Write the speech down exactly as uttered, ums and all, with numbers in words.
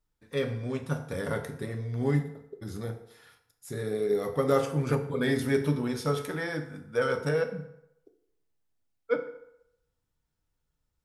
É muita terra que tem muita coisa, né? Você, quando eu acho que um japonês vê tudo isso, acho que ele deve até